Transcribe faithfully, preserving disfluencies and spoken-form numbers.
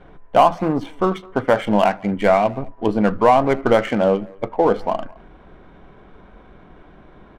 Dawson's first professional acting job was in a Broadway production of A Chorus Line.